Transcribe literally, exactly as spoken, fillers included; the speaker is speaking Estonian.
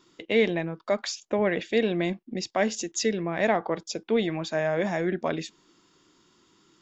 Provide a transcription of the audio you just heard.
eelnenud kaks story-filmi, mis paistsid silma erakordse tuimuse ja üheülbalisusega.